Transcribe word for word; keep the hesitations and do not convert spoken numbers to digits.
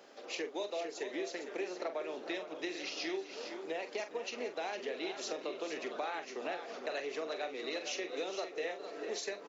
Chegou da hora de serviço, a empresa trabalhou um tempo, desistiu, né, que é a continuidade ali de Santo Antônio de Baixo, né, aquela região da Gameleira, chegando até o centro